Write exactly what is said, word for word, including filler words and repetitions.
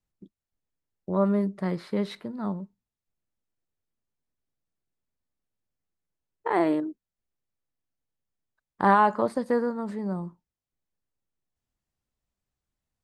O Homem do Tai Chi, acho que não. É, ah, com certeza eu não vi, não.